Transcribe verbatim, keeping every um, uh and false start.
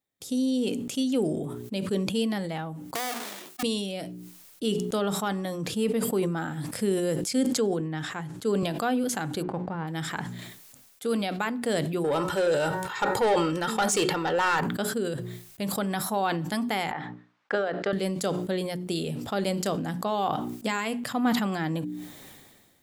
ที่ที่อยู่ในพื้นที่นั้นแล้วก็มีอีกตัวละครหนึ่งที่ไปคุยมาคือชื่อจูนนะคะจูนเนี่ยก็อายุสามสิบกว่าๆนะคะจูนเนี่ยบ้านเกิดอยู่อำเภอพระพรหมนครศรีธรรมราชก็คือเป็นคนนครตั้งแต่เกิดจนเรียนจบปริญญาตรีพอเรียนจบนะก็ย้ายเข้ามาทำงานใน